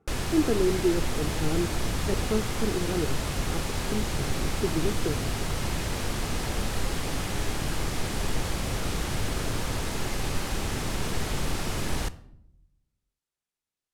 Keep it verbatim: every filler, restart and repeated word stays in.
Unternehmen Sie ihr spontan etwas von Ihrer Last ab und fahren Sie wieder fort.